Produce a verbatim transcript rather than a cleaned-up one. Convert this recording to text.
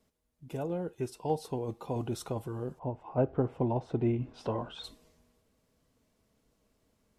Geller is also a co-discoverer of hypervelocity stars.